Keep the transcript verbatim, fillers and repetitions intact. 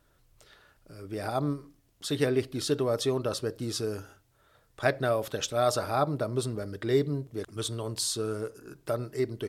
Wir haben sicherlich die Situation, dass wir diese Brettner auf der Straße haben, da müssen wir mit leben. Wir müssen uns äh, dann eben durch